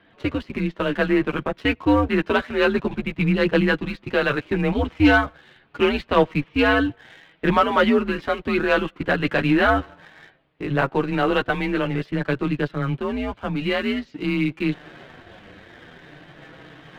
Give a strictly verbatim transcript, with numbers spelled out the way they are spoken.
Chicos, sí que he visto al alcalde de Torre Pacheco, directora general de Competitividad y Calidad Turística de la región de Murcia, cronista oficial, hermano mayor del Santo y Real Hospital de Caridad, la coordinadora también de la Universidad Católica San Antonio, familiares eh, que...